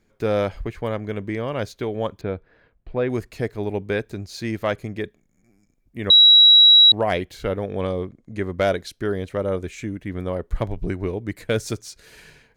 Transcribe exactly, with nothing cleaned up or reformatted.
uh, which one I'm going to be on. I still want to play with Kick a little bit and see if I can get, you know, right. I don't want to give a bad experience right out of the chute, even though I probably will, because it's